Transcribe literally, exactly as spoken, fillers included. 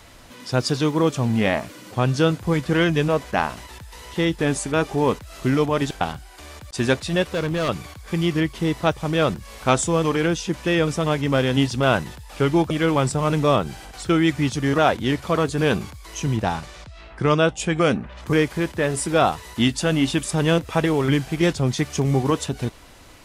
자체적으로 정리해 관전 포인트를 내놨다. K-댄스가 곧 글로벌이자 제작진에 따르면 흔히들 K-팝 하면 가수와 노래를 쉽게 영상하기 마련이지만 결국 이를 완성하는 건 소위 귀주류라 일컬어지는 춤이다. 그러나 최근 브레이크 댄스가 이천이십사 년 파리 올림픽의 정식 종목으로 채택.